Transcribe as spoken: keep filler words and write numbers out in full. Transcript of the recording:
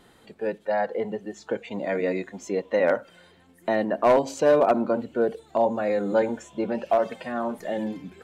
to put that in the description area. You can see it there. And also I'm going to put all my links, DeviantArt account and